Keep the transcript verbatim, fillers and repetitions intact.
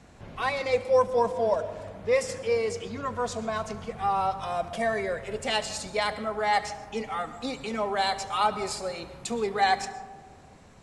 I N A four four four. This is a universal mounting uh, um, carrier. It attaches to Yakima racks, in, um, in, Inno racks, obviously, Thule racks,